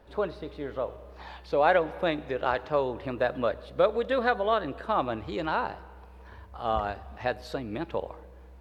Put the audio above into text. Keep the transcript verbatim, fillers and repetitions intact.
twenty-six years old. So I don't think that I told him that much. But we do have a lot in common. He and I uh, had the same mentor.